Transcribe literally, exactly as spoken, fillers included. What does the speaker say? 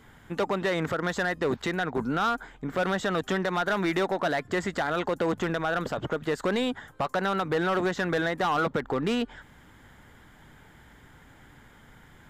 ఇంత కొంచెం ఇన్ఫర్మేషన్ అయితే వచ్చింది అనుకుంటున్నా. ఇన్ఫర్మేషన్ వచ్చుంటే మాత్రం వీడియోకి ఒక లైక్ చేసి ఛానల్ కొత్త వచ్చుంటే మాత్రం సబ్స్క్రైబ్ చేసుకొని పక్కనే ఉన్న బెల్ నోటిఫికేషన్ బెల్ అయితే ఆన్లో పెట్టుకోండి.